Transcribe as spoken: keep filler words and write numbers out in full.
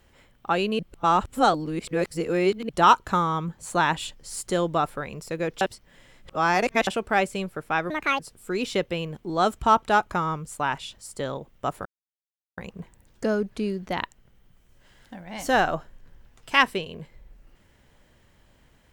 all you need off dot com slash still buffering. So go check out special pricing for five or cards, free shipping, lovepop dot com slash still buffering. Go do that. All right. So, caffeine.